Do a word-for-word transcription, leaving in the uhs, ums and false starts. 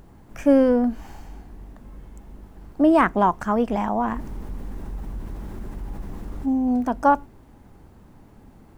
คือไม่อยากหลอกเขาอีกแล้วอะแต่ก็